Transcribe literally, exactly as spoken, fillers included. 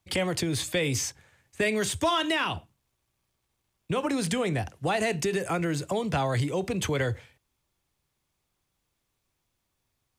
camera to his face saying, respond now. Nobody was doing that. Whitehead did it under his own power. He opened Twitter